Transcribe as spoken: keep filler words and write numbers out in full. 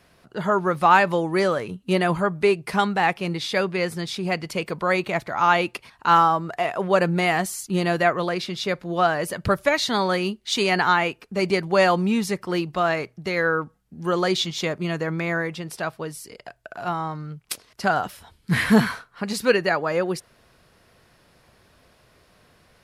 her revival, really, you know, her big comeback into show business. She had to take a break after Ike. Um, what a mess, you know, that relationship was. Professionally, she and Ike, they did well musically, but their relationship, you know, their marriage and stuff was um, tough. I'll just put it that way. It was